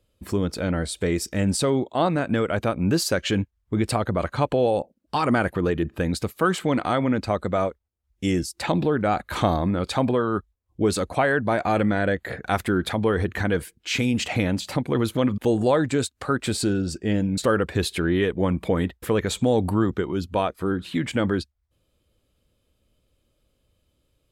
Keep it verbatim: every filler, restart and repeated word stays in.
influence in our space. And so on that note, I thought in this section, we could talk about a couple Automattic related things. The first one I want to talk about is Tumblr dot com. Now, Tumblr was acquired by Automattic after Tumblr had kind of changed hands. Tumblr was one of the largest purchases in startup history at one point. For like a small group, it was bought for huge numbers.